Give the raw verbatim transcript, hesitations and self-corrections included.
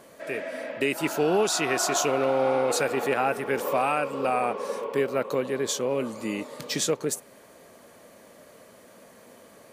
Dei tifosi che si sono sacrificati per farla, per raccogliere soldi. Ci sono questi